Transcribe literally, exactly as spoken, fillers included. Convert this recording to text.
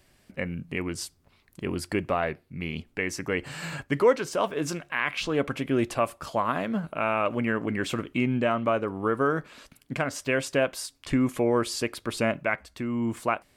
and it was it was goodbye me, basically. The gorge itself isn't actually a particularly tough climb uh, when you're when you're sort of in down by the river. It kind of stair steps two, four, six percent back to two, flat